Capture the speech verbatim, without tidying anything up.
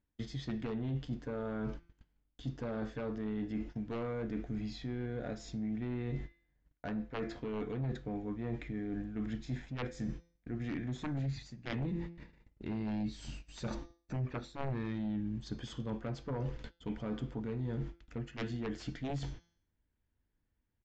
L'objectif c'est de gagner, quitte à, quitte à faire des, des coups bas, des coups vicieux, à simuler, à ne pas être honnête, quoi. On voit bien que l'objectif final, c'est le seul objectif c'est de gagner. Et certaines personnes, ça peut se trouver dans plein de sports, hein. Ils sont prêts à tout pour gagner, hein. Comme tu l'as dit, il y a le cyclisme.